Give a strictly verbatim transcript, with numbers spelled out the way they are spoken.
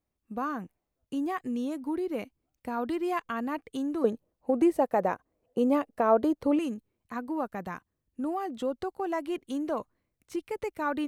ᱵᱟᱝ, ᱤᱧᱟᱹᱜ ᱱᱤᱭᱟᱹ ᱜᱷᱩᱲᱤ ᱨᱮ ᱠᱟᱹᱣᱰᱤ ᱨᱮᱭᱟᱜ ᱟᱱᱟᱴ ᱤᱧ ᱫᱩᱧ ᱦᱩᱫᱤᱥ ᱟᱠᱟᱫᱟ ᱤᱧᱟᱹᱜ ᱠᱟᱹᱣᱰᱤ ᱛᱷᱩᱞᱤᱧ ᱟᱹᱜᱩ ᱟᱠᱟᱫᱟ ᱾ ᱱᱚᱶᱟ ᱡᱚᱛᱚ ᱠᱚ ᱞᱟᱹᱜᱤᱫ ᱤᱧ ᱫᱚ ᱪᱤᱠᱟᱹᱛᱮ ᱠᱟᱹᱣᱰᱤᱧ